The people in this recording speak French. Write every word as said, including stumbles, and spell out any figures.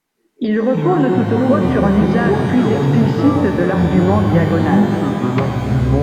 Il repose toutefois sur un usage plus explicite de l'argument diagonal.